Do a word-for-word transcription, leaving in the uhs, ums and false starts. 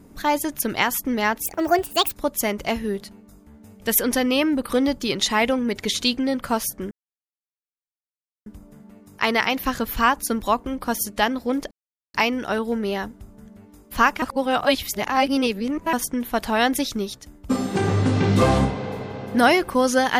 Preise zum ersten März um rund sechs Prozent erhöht. Das Unternehmen begründet die Entscheidung mit gestiegenen Kosten. Eine einfache Fahrt zum Brocken kostet dann rund einen Euro mehr. Fahrkarten verteuern sich nicht. Neue Kurse an